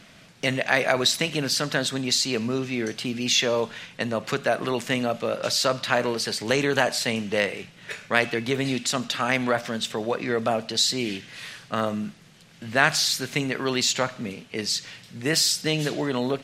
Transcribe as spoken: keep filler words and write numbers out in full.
And I, I was thinking of sometimes when you see a movie or a T V show and they'll put that little thing up, a, a subtitle that says later that same day, right? They're giving you some time reference for what you're about to see. Um, that's the thing that really struck me, is this thing that we're going to look